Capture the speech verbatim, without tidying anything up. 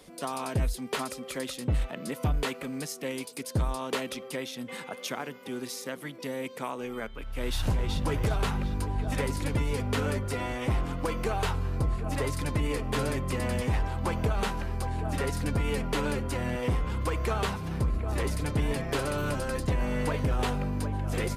thought, have some concentration. And if I make a mistake, it's called education. I try to do this every day, call it replication. Wake up, today's gonna be a good day. Wake up, today's gonna be a good day. Wake up, today's gonna be a good day. Wake up, today's gonna be a good day. Wake up, today's